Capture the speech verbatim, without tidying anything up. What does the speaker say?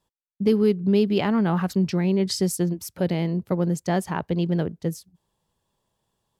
they would maybe, I don't know, have some drainage systems put in for when this does happen, even though it does